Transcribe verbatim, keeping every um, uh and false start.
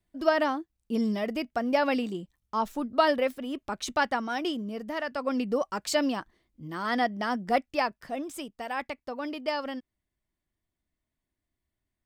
ಹೋದ್ವಾರ ಇಲ್ಲ್ ನಡ್ದಿದ್ ಪಂದ್ಯಾವಳಿಲಿ ಆ football referee ಪಕ್ಷಪಾತ ಮಾಡಿ ನಿರ್ಧಾರ ತಗೊಂಡಿದ್ದು ಅಕ್ಷಮ್ಯ. ನಾನದ್ನ ಗಟ್ಯಾಗ್ ಖಂಡ್ಸಿ ತರಾಟೆಗ್ ತಗೊಂಡಿದ್ದೆ ಅವ್ರನ್ನ.